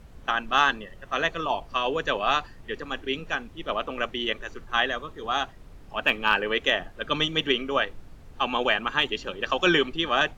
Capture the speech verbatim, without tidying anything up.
การบ้านเนี่ยตอนแรกก็หลอกเขาว่าจะว่าเดี๋ยวจะมาดื่มกันที่แบบว่าตรงระเบียงแต่สุดท้ายแล้วก็คือว่าขอแต่งงานเลยไว้แก่แล้วก็ไม่ไม่ดื่มด้วยเอามาแหวนมาให้เฉยๆแต่เขาก็ลืมที่ว่า